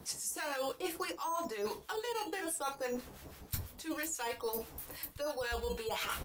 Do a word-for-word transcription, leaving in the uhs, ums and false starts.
So if we all do a little bit of something to recycle, the world will be a happy